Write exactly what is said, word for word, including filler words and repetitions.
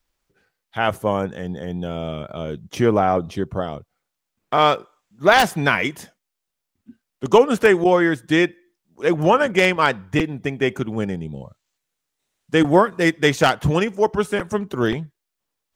have fun and and uh, uh, cheer loud, cheer proud. Uh, last night, the Golden State Warriors did they won a game I didn't think they could win anymore. They weren't. They they shot twenty-four percent from three.